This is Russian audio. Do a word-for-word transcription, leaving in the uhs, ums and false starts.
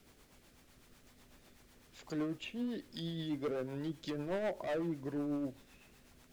включи игры не кино а игру